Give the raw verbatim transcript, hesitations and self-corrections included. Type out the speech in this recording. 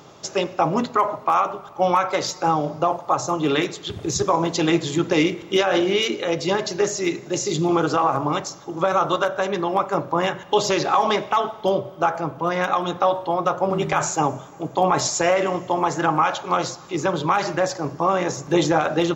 tem que estar muito preocupado com a questão da ocupação de leitos, principalmente leitos de U T I, e aí, é, diante desse, desses números alarmantes, o governador determinou uma campanha, ou seja, aumentar o tom da campanha, aumentar o tom da comunicação, um tom mais sério, um tom mais dramático. Nós fizemos mais de dez campanhas desde, a, desde o